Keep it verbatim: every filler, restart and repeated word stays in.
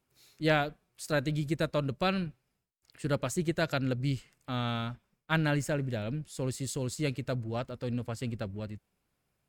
ya strategi kita tahun depan sudah pasti kita akan lebih uh, analisa lebih dalam solusi-solusi yang kita buat atau inovasi yang kita buat itu.